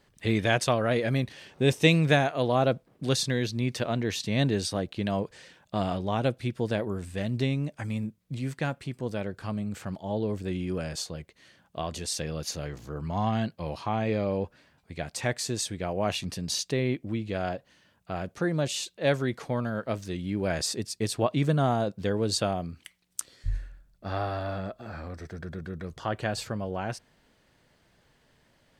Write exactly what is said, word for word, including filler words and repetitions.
Hey, that's all right. I mean, the thing that a lot of listeners need to understand is like, you know, uh, a lot of people that were vending, I mean, you've got people that are coming from all over the U S, like I'll just say, let's say Vermont, Ohio, we got Texas, we got Washington State, we got uh, pretty much every corner of the U S. It's, it's what even uh, there was um, uh, uh, podcast from Alaska.